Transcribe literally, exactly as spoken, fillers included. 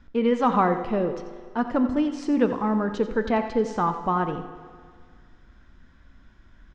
It is a hard coat, a complete suit of armor to protect his soft body.